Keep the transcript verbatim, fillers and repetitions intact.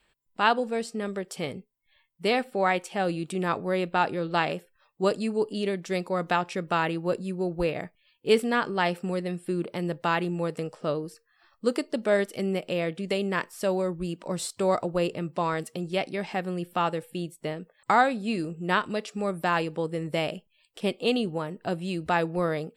Bible verse number ten. Therefore, I tell you, do not worry about your life, what you will eat or drink, or about your body, what you will wear. Is not life more than food, and the body more than clothes? Look at the birds in the air. Do they not sow or reap or store away in barns, and yet your heavenly Father feeds them? Are you not much more valuable than they? Can any one of you, by worrying,